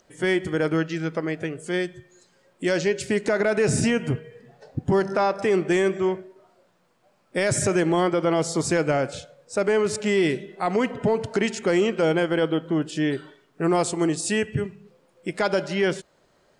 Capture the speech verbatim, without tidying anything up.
feito, o vereador Dida também tem feito, e a gente fica agradecido por estar atendendo essa demanda da nossa sociedade. Sabemos que há muito ponto crítico ainda, né, vereador Tucci, no nosso município, e cada dia